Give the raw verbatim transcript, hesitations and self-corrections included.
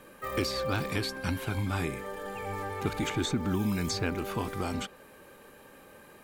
Es war erst Anfang Mai, doch die Schlüsselblumen in Sandalford waren